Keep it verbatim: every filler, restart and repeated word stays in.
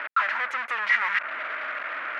ขอโทษจริงๆค่ะ